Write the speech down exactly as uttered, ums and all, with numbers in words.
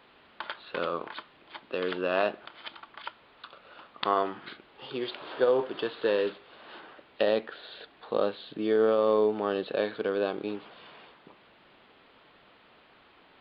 So there's that. Um, here's the scope. It just says x plus zero minus x, whatever that means.